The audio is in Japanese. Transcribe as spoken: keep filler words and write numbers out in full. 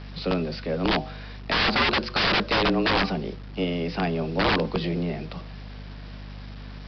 するんですけれども、そこで使われているのがまさにさんよんごのろくじゅうにねんと